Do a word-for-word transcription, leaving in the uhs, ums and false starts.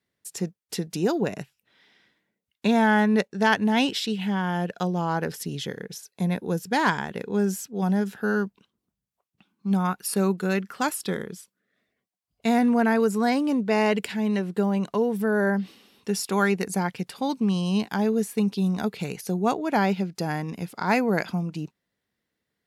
to, to deal with. And that night she had a lot of seizures, and it was bad. It was one of her not so good clusters. And when I was laying in bed, kind of going over the story that Zach had told me, I was thinking, okay, so what would I have done if I were at Home Depot